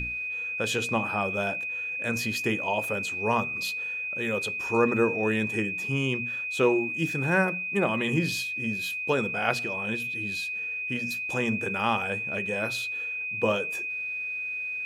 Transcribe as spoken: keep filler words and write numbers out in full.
That's just not how that N C State offense runs. You know, it's a perimeter-orientated team. So Ethan Happ, you know, I mean, he's he's playing the basket line. He's he's, he's playing deny, I guess. But